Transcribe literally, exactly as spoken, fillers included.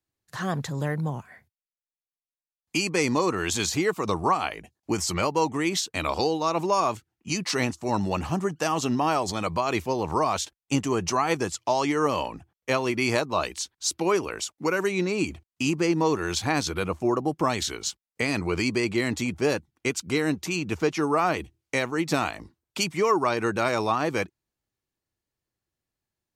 Come to learn more. eBay Motors is here for the ride. With some elbow grease and a whole lot of love, you transform one hundred thousand miles and a body full of rust into a drive that's all your own. L E D headlights, spoilers, whatever you need, eBay Motors has it at affordable prices. And with eBay Guaranteed Fit, it's guaranteed to fit your ride every time. Keep your ride or die alive at